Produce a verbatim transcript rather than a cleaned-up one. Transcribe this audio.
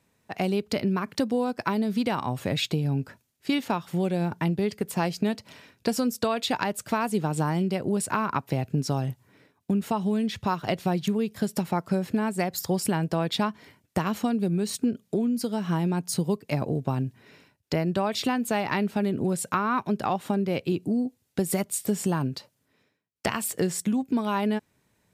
erlebte in Magdeburg eine Wiederauferstehung. Vielfach wurde ein Bild gezeichnet, das uns Deutsche als Quasi-Vasallen der U S A abwerten soll. Unverhohlen sprach etwa Juri Christopher Köfner, selbst Russlanddeutscher, davon, wir müssten unsere Heimat zurückerobern. Denn Deutschland sei ein von den U S A und auch von der E U besetztes Land. Das ist lupenreine